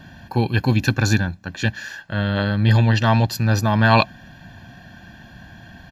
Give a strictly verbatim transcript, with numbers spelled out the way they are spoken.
jako, jako viceprezident. Takže my ho možná moc neznáme, ale